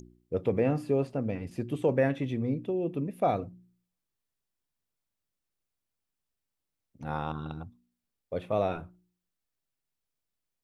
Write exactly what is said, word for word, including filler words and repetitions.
Eu tô bem ansioso também. Se tu souber antes de mim, tu, tu me fala. Ah, pode falar.